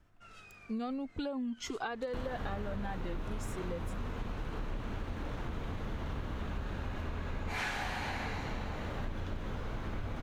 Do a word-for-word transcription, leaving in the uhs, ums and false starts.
Nyɔnu kple ŋutsu aɖe lé alɔ na ɖevi si le